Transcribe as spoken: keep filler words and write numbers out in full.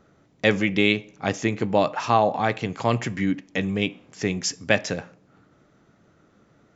Every day, I think about how I can contribute and make things better.